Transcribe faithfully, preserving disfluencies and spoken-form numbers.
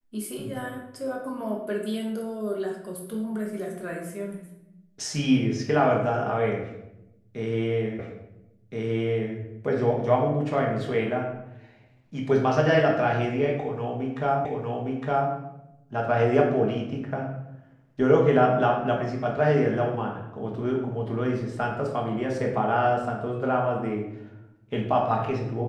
Y sí, ya se va como perdiendo las costumbres y las tradiciones. Sí, es que la verdad, a ver, eh, eh, pues yo, yo amo mucho a Venezuela y pues más allá de la tragedia económica, la tragedia política, yo creo que la, la- la principal tragedia es la humana, como tú, como tú lo dices, tantas familias separadas, tantos dramas de el papá que se tuvo